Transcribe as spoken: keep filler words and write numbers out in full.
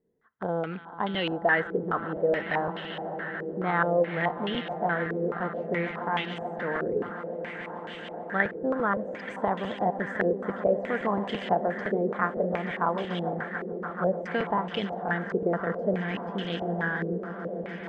Um, I know you guys can help me do it though. Now, let me tell you a true crime story. Like the last several episodes, the case we're going to cover today happened on Halloween. Let's go back in time together to nineteen eighty-nine.